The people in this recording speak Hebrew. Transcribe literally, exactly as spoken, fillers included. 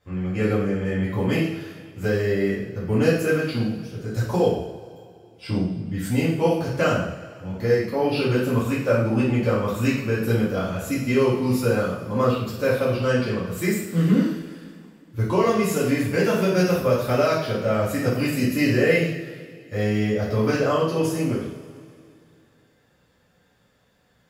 אני מגיע גם מקומי, זה, אתה בונה צוות שהוא, את הקור, שהוא בפנים קור קטן, אוקיי? קור שבעצם מחזיק את האלגוריתמיקה, מחזיק בעצם את ה-סי טי או פלוס ממש מפתח אחד או שניים שהם הבסיס, וכל המסביב, בטח ובטח בהתחלה, כשאתה עשית פרי-סיד סיד איי, אתה עובד outsourcing